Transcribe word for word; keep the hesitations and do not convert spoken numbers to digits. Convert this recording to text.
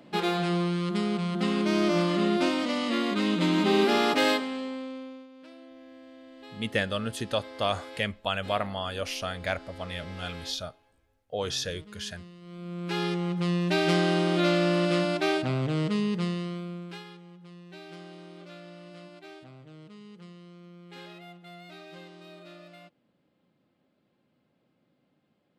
Miten ton nyt sit ottaa? Kemppainen varmaan jossain kärppäfanien unelmissa ois se ykkösen.